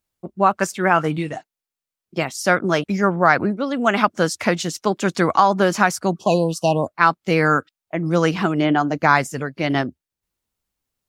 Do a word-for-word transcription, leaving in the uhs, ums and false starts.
Walk us through how they do that. Yes, certainly. You're right. We really want to help those coaches filter through all those high school players that are out there and really hone in on the guys that are going to